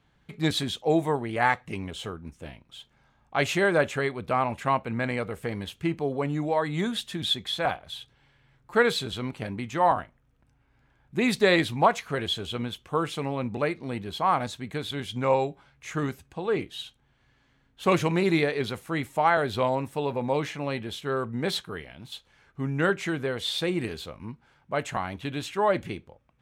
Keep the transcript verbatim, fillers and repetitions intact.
This is overreacting to certain things. I share that trait with Donald Trump and many other famous people. When you are used to success, criticism can be jarring. These days, much criticism is personal and blatantly dishonest because there's no truth police. Social media is a free fire zone full of emotionally disturbed miscreants who nurture their sadism by trying to destroy people.